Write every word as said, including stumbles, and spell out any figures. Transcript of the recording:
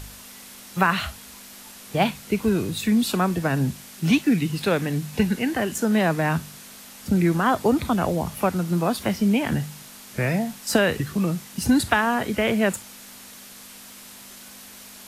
var, ja, det kunne jo synes, som om det var en ligegyldig historie, men den endte altid med at være, som vi jo meget undrende over, for den, den var også fascinerende. Ja, ja. Så det kunne noget. Jeg synes bare i dag her,